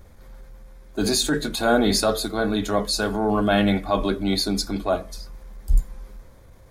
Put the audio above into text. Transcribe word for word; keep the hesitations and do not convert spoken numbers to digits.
The district attorney subsequently dropped several remaining public nuisance complaints.